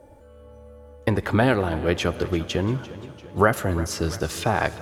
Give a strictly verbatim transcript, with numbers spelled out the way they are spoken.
In the Khmer language of the region, references the fact